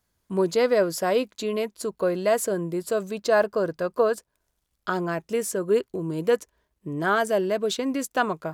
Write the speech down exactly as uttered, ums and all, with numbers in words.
म्हजे वेवसायीक जिणेंत चुकयल्ल्या संदींचो विचार करतकच आंगांतली सगळी उमेदच ना जाल्लेभशेन दिसता म्हाका.